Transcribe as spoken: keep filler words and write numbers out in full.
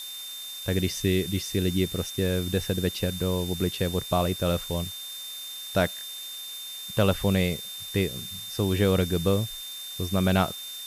Tak když si, když si lidi prostě v deset večer do obličeje odpálí telefon, tak telefony ty jsou že R G B, to znamená